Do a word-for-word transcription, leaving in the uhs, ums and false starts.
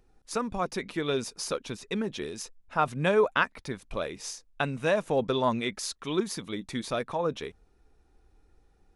Some particulars, such as images, have no active place and therefore belong exclusively to psychology.